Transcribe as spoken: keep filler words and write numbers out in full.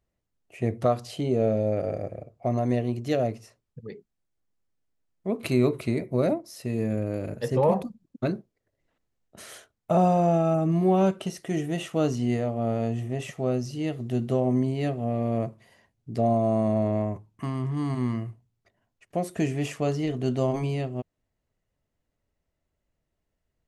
Tu es parti euh, en Amérique directe. Oui. Ok, ok, ouais, c'est euh, Et c'est plutôt toi? pas mal. Euh, moi, qu'est-ce que je vais choisir? Euh, je vais choisir de dormir euh, dans... Mhm. Je pense que je vais choisir de dormir